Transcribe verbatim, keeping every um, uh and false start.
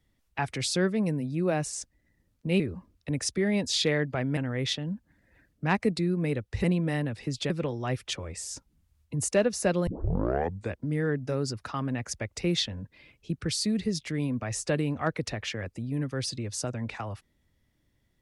After serving in the U S Navy, an experience shared by my generation, McAdoo made a penny men of his pivotal life choice. Instead of settling that mirrored those of common expectation, he pursued his dream by studying architecture at the University of Southern California.